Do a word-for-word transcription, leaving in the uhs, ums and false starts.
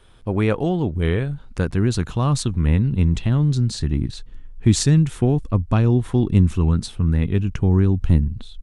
But we are all aware that there is a class of men in towns and cities who send forth a baleful influence from their editorial pens.